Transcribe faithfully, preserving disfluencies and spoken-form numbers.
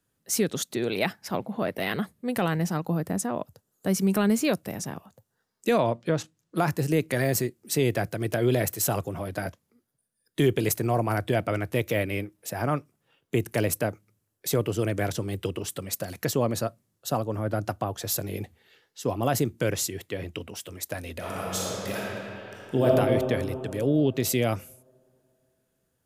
sijoitustyyliä salkunhoitajana. Minkälainen salkunhoitaja sä oot? Tai minkälainen sijoittaja sä oot? Joo, jos lähtisi liikkeelle ensin siitä, että mitä yleisesti salkunhoitajat tyypillisesti normaalina työpäivänä tekee, niin sehän on pitkällistä sijoitusuniversumiin tutustumista. Eli Suomessa salkunhoitajan tapauksessa niin suomalaisiin pörssiyhtiöihin tutustumista ja niiden analysointia. Luetaan yhtiöihin liittyviä uutisia,